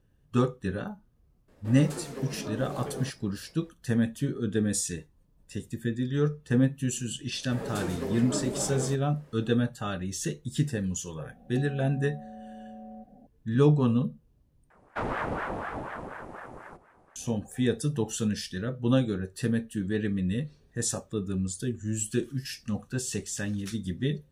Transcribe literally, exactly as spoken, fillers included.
dört lira. Net üç lira altmış kuruşluk temettü ödemesi teklif ediliyor. Temettüsüz işlem tarihi yirmi sekiz Haziran, ödeme tarihi ise iki Temmuz olarak belirlendi. Logonun son fiyatı doksan üç lira. Buna göre temettü verimini hesapladığımızda yüzde üç virgül seksen yedi gibi